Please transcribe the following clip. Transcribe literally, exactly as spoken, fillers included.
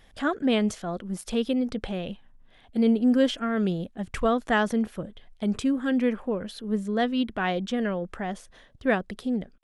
Count Mansfeld was taken into pay, and an English army of twelve thousand foot and two hundred horse was levied by a general press throughout the kingdom.